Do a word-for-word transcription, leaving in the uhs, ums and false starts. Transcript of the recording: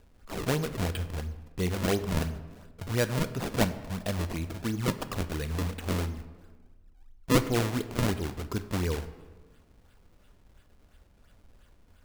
They looked out at him, being an old man, but he had not the strength and energy to do much cobbling on its own. Therefore we idled a good deal.